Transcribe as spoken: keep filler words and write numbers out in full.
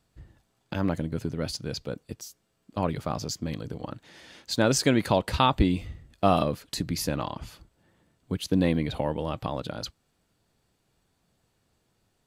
I'm not going to go through the rest of this, but it's audio files is mainly the one. So now this is going to be called copy of to be sent off, which the naming is horrible. I apologize.